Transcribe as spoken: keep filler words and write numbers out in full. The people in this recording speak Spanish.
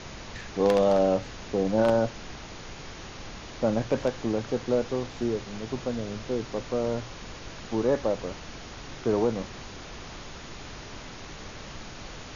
Todas, suena, suena espectacular este plato, sí, es un acompañamiento de papa, puré de papa, pero bueno,